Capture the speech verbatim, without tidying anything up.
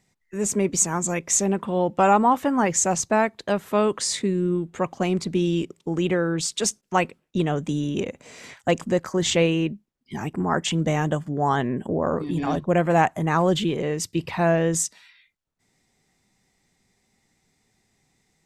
this maybe sounds like cynical, but I'm often like suspect of folks who proclaim to be leaders, just like, you know, the like the cliched like marching band of one, or, you know, Mm-hmm. like whatever that analogy is, because